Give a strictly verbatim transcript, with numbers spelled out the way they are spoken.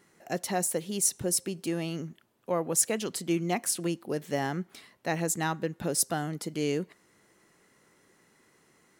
a test that he's supposed to be doing or was scheduled to do next week with them that has now been postponed to do.